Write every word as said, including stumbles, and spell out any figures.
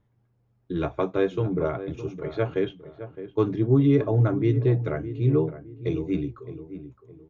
La falta de sombra en sus paisajes contribuye a un ambiente tranquilo e idílico.